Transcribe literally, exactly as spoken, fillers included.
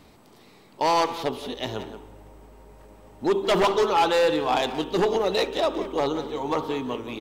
और सबसे अहम मुत्तफ़क़ुन अलैह रिवायत, मुत्तफ़क़ुन अलैह क्या, वो तो हज़रत उमर से भी मरवी